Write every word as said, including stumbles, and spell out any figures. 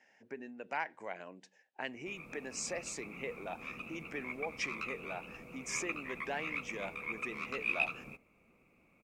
been in the background, and he'd been assessing Hitler. He'd been watching Hitler. He'd seen the danger within Hitler.